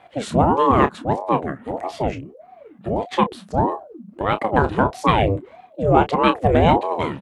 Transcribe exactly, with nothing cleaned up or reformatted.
His wounding acts with vigor and precision, and the chips flew. But I could not help saying, "You ought to make the man do that."